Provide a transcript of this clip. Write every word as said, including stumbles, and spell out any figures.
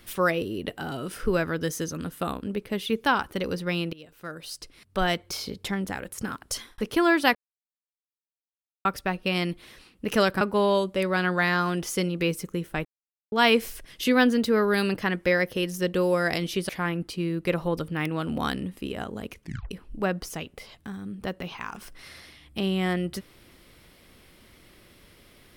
afraid of whoever this is on the phone because she thought that it was Randy at first, but it turns out it's not. The killer's actually walks back in. The killer couple, they run around. Sydney basically fights life. She runs into a room and kind of barricades the door, and she's trying to get a hold of nine one one via like the website um, that they have. And